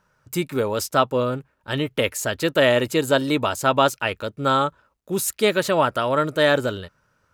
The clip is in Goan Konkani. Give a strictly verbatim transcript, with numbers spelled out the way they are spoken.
अर्थीक वेवस्थापन आनी टॅक्साचे तयारेचेर जाल्ली भासाभास आयकतना कुसकें कशें वातावरण तयार जाल्लें.